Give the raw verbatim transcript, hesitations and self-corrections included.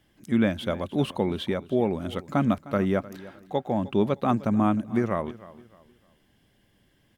yleensä ovat uskollisia puolueensa kannattajia, kokoontuivat antamaan viral...